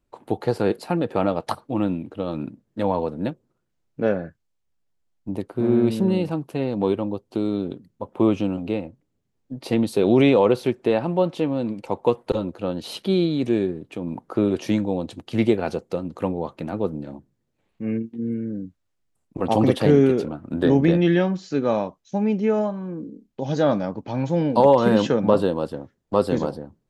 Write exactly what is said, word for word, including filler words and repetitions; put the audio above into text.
극복해서 삶의 변화가 탁 오는 그런 영화거든요. 네. 근데 그 심리 음, 상태 뭐 이런 것들 막 보여주는 게 재밌어요. 우리 어렸을 때 한 번쯤은 겪었던 그런 시기를 좀 그 주인공은 좀 길게 가졌던 그런 것 같긴 하거든요. 음, 음. 물론 아, 정도 근데 차이는 그, 있겠지만. 근데, 로빈 네. 윌리엄스가 코미디언도 하지 않았나요? 그 방송, 그 어, 예, 티비 쇼였나? 맞아요, 맞아요. 맞아요, 그죠? 맞아요.